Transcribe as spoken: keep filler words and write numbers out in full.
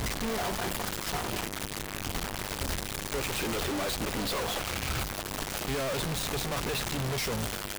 mir auch einfach gefallen. Ja, ich finde das die meisten mit uns auch. Ja, es, muss, es macht echt die Mischung.